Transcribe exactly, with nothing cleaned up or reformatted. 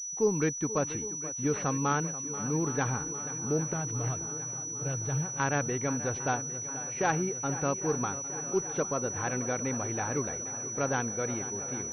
को मृत्युपछि यो सम्मान नूरजहाँ, मुमताज महल र जहाँ आरा बेगम जस्ता शाही अन्तःपुरमा उच्च पद धारण गर्ने महिलाहरूलाई प्रदान गरिएको थियो।